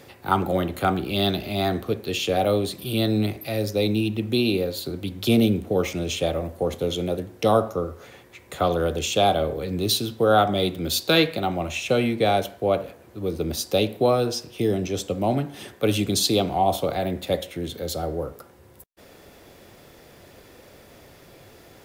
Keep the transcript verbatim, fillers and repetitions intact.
I'm going to come in and put the shadows in as they need to be, as the beginning portion of the shadow. And of course, there's another darker color of the shadow. And this is where I made the mistake, and I'm going to show you guys what was the mistake was here in just a moment. But as you can see, I'm also adding textures as I work.